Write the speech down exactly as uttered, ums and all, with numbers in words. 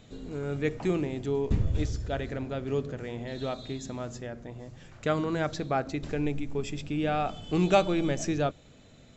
व्यक्तियों ने जो इस कार्यक्रम का विरोध कर रहे हैं, जो आपके ही समाज से आते हैं, क्या उन्होंने आपसे बातचीत करने की कोशिश की या उनका कोई मैसेज आप